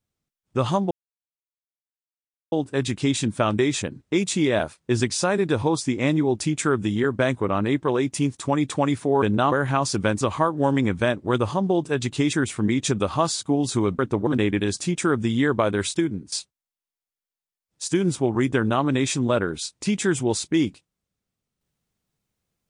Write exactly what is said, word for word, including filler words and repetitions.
The Humboldt Education Foundation, H E F, is excited to host the annual Teacher of the Year banquet on April eighteenth, twenty twenty-four in Nam Warehouse Events, a heartwarming event where the Humboldt educators from each of the H U S schools who have been nominated as Teacher of the Year by their students. Students will read their nomination letters, teachers will speak,